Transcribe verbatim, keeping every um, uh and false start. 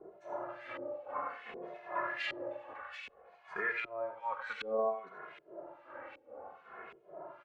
See how I walk the dog.